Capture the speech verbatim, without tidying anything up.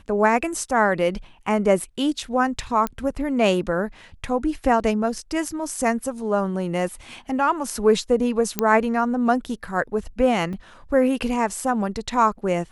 The wagon started, and as each one talked with her neighbor, Toby felt a most dismal sense of loneliness and almost wished that he was riding on the monkey cart with Ben, where he could have someone to talk with.